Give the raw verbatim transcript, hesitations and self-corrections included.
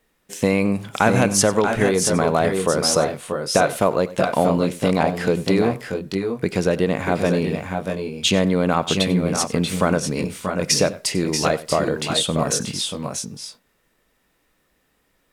thing. I've had several I've periods had several in my life where it's like where it's that like, felt like the only like thing, the I, could thing I could do because I didn't have any didn't have any genuine opportunities, genuine opportunities in front of me, front of except me, to except lifeguard or teach swim lessons. Swim lessons.